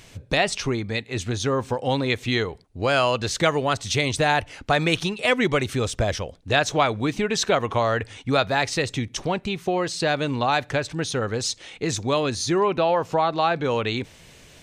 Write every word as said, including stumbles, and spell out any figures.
Best treatment is reserved for only a few. Well, Discover wants to change that by making everybody feel special. That's why with your Discover card, you have access to twenty-four seven live customer service, as well as zero dollar fraud liability.